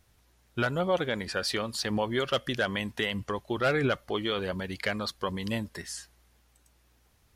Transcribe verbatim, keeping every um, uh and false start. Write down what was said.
La nueva organización se movió rápidamente en procurar el apoyo de americanos prominentes.